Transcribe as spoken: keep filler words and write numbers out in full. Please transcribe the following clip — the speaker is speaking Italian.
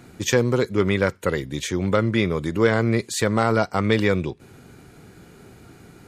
Dicembre duemilatredici. Un bambino di due anni si ammala a Meliandou.